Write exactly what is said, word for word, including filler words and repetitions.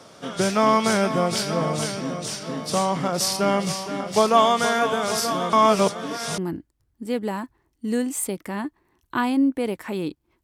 به نام دستم تا هستم غلام دستم. जेब्ला लुल सेकआ आयेन बेरेखायै